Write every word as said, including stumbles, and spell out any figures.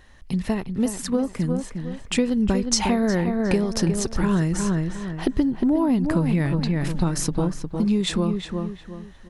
In fact, Missus Wilkins, driven by terror, guilt, and surprise, had been more incoherent, if possible, than usual.